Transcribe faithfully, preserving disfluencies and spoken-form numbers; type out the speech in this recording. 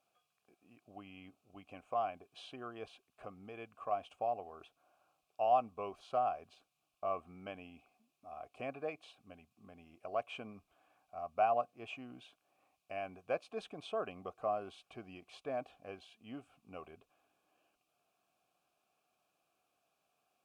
we we can find serious, committed Christ followers on both sides of many uh, candidates, many many election uh, ballot issues, and that's disconcerting because to the extent, as you've noted,